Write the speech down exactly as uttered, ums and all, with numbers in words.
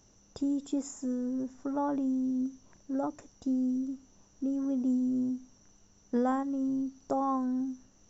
提居斯、弗洛里、洛克蒂、利维利、拉尼、东